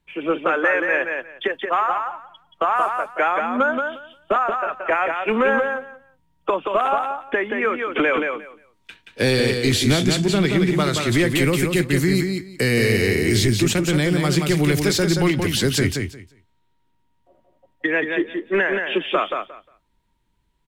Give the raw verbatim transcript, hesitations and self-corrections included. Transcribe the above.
σας τα λέμε και θα, θα τα κάνουμε, θα τα κάτσουμε, το θα τελείωσε πλέον. Ε, η συνάντηση που ήταν εκείνη την Παρασκευή ακυρώθηκε επειδή ε, ζητούσατε να είναι μαζί και βουλευτές αντιπολίτευσης, έτσι. Ναι, σωστά.